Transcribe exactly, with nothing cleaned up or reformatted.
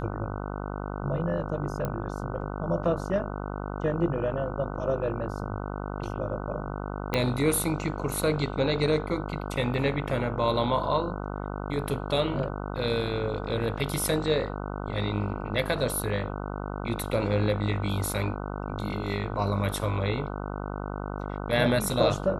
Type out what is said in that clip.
gibi. Ama yine de tabii sen bilirsin. Ama tavsiye kendin öğren. En azından para vermezsin kızlara falan. Yani diyorsun ki kursa gitmene gerek yok. Git kendine bir tane bağlama al. YouTube'dan evet. e, öğren. Peki sence yani ne kadar süre YouTube'dan öğrenebilir bir insan e, bağlama çalmayı? Veya yani mesela başta...